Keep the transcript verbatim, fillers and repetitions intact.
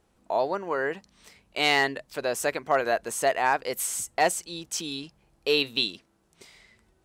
all one word. And for the second part of that, the set av, it's S E T A V.